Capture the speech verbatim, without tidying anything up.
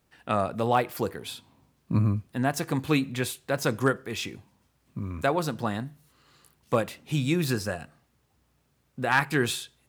uh, the light flickers. Mm-hmm. And that's a complete, just, that's a grip issue. Mm. That wasn't planned, but he uses that. The actors,